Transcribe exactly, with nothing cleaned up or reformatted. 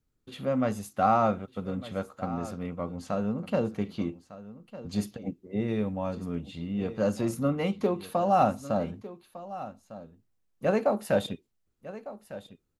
estiver mais estável, quando eu não estiver com a cabeça meio bagunçada, eu não quero ter que despender uma hora do meu dia, para às vezes não nem ter o que falar, sabe? E é legal que você acha.